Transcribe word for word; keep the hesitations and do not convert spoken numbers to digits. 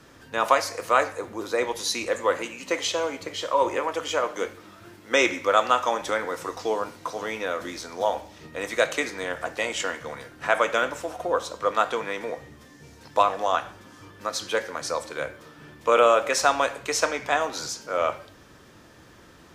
Now, if I, if I was able to see everybody, hey, you take a shower, you take a shower, oh, everyone took a shower, good. Maybe, but I'm not going to anyway for the chlorine, chlorine uh, reason alone. And if you got kids in there, I dang sure ain't going in. Have I done it before? Of course, but I'm not doing it anymore. Bottom line, I'm not subjecting myself to that. But uh, guess how much? Guess how many pounds is uh,